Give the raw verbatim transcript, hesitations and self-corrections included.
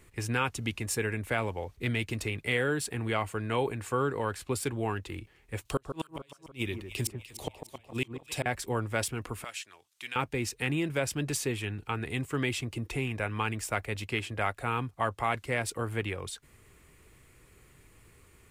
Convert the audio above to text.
is not to be considered infallible. It may contain errors, and we offer no inferred or explicit warranty. If personal advice is needed, consult a qualified legal, tax, or investment professional. Do not base any investment decision on the information contained on mining stock education dot com, our podcasts, or videos.